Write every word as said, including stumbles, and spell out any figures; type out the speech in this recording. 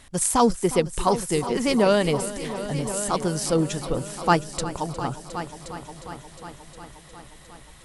The South is impulsive, is in earnest, and the Southern soldiers will fight to conquer.